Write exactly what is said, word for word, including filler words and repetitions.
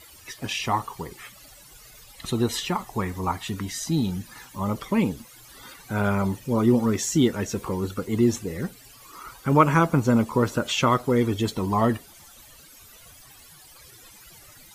a shock wave. So this shock wave will actually be seen on a plane. Um, well, you won't really see it, I suppose, but it is there. And what happens then, of course, that shock wave is just a large